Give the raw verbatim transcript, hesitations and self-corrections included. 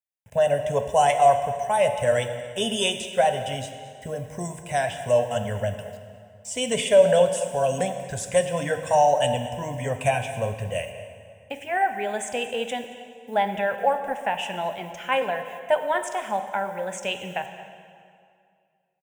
Planner to apply our proprietary eighty-eight strategies to improve cash flow on your rentals. See the show notes for a link to schedule your call and improve your cash flow today. If you're a real estate agent, lender, or professional in Tyler that wants to help our real estate investors